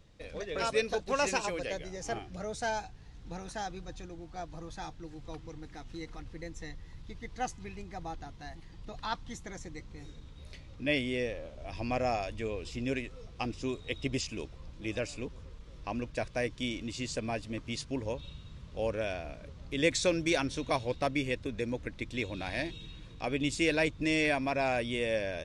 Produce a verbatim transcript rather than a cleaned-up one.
President को थोड़ा सा आप बता दीजिए सर। भरोसा भरोसा अभी बच्चों लोगों का भरोसा आप लोगों का ऊपर में काफ़ी कॉन्फिडेंस है, क्योंकि ट्रस्ट बिल्डिंग का बात आता है, तो आप किस तरह से देखते हैं? नहीं, ये हमारा जो सीनियर अंशु एक्टिविस्ट लोग, लीडर्स लोग, हम लोग चाहता है कि निजी समाज में पीसफुल हो, और इलेक्शन भी अंशु का होता भी है तो डेमोक्रेटिकली होना है। अभी निशी एलाइट ने हमारा ये